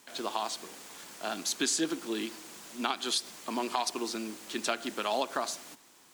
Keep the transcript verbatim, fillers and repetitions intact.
to the hospital. Um, specifically, not just among hospitals in Kentucky, but all across